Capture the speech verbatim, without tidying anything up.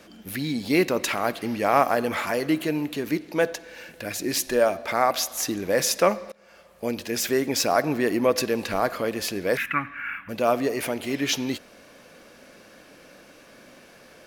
wie jeder Tag im Jahr einem Heiligen gewidmet. Das ist der Papst Silvester. Und deswegen sagen wir immer zu dem Tag heute Silvester. Und da wir Evangelischen nicht